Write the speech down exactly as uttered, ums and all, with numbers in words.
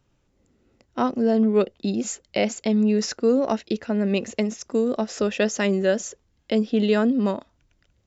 Auckland Road East S M U School of Economics and School of Social Sciences and Hillion Mall